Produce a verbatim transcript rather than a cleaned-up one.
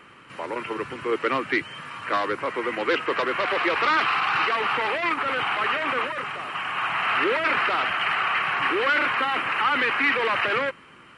Balón sobre punto de penalti. Cabezazo de Modesto, cabezazo hacia atrás. Y autogol del Español de Huertas. Huertas. Huertas ha metido la pelota.